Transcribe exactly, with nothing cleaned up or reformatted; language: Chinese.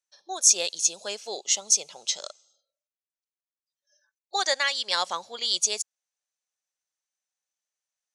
目前已经恢复双线通车。莫德纳疫苗防护力接